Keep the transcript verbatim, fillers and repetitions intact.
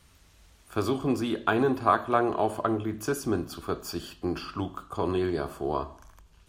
Versuchen Sie, einen Tag lang auf Anglizismen zu verzichten, schlug Cornelia vor.